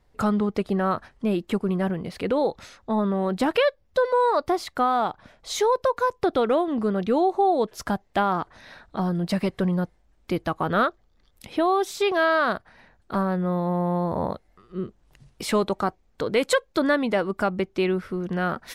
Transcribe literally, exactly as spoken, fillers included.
感動的なね一曲になるんですけど、あのジャケットも確かショートカットとロングの両方を使ったあのジャケットになってたかな。表紙があのー、ショートカットでちょっと涙浮かべてる風な